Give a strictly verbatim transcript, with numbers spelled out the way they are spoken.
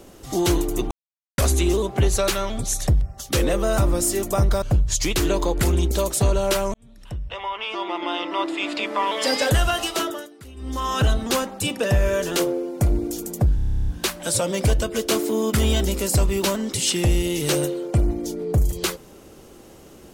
Ooh, was the whole place announced. They never have a safe banker. Street lock up, only talks all around. The money on my mind, not fifty pounds. Judge, I never give a man more than what he burn. That's why me get a plate of food, me and niggas that we want to share.